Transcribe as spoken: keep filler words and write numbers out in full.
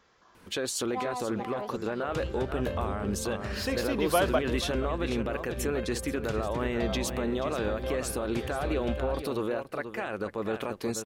Processo legato al blocco della nave Open Arms. Per agosto duemiladiciannove l'imbarcazione gestita dalla O N G spagnola aveva chiesto all'Italia un porto dove attraccare dopo aver tratto in